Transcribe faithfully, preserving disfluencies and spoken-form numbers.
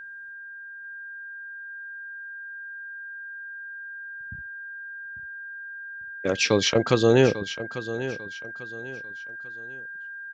Ya çalışan kazanıyor. Çalışan kazanıyor. Çalışan kazanıyor. Çalışan kazanıyor.